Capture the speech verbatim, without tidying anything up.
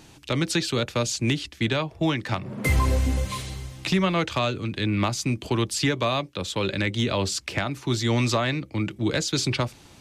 damit sich so etwas nicht wiederholen kann. Klimaneutral und in Massen produzierbar, das soll Energie aus Kernfusion sein und U S-Wissenschaftler